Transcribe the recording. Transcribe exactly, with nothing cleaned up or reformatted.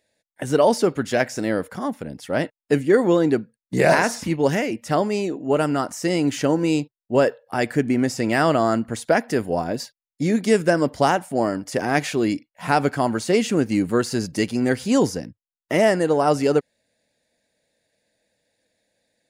is it also projects an air of confidence, right? If you're willing to yes. ask people, hey, tell me what I'm not seeing, show me what I could be missing out on perspective-wise, you give them a platform to actually have a conversation with you versus digging their heels in. And it allows the other